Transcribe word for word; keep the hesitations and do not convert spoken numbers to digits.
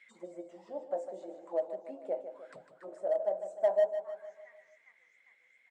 Je les ai toujours parce que j'ai une pointe pique, donc ça ne va pas disparaître.